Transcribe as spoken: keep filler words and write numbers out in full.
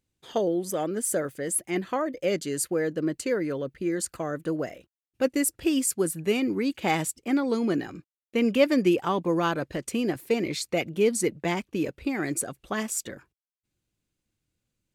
holes on the surface and hard edges where the material appears carved away. But this piece was then recast in aluminum, then given the Albarada patina finish that gives it back the appearance of plaster.